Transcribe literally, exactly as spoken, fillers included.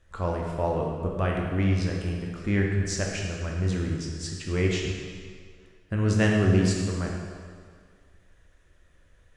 Kali followed, but by degrees I gained a clear conception of my miseries and situation, and was then released from my